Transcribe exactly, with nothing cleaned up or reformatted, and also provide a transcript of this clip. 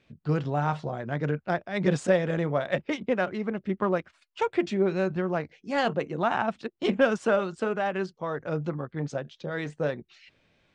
good laugh line. I gotta, I, I'm gonna say it anyway. You know, even if people are like, "How could you?" They're like, "Yeah, but you laughed." You know, so so that is part of the Mercury and Sagittarius thing.